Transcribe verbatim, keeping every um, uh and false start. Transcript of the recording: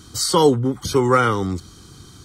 soul walks around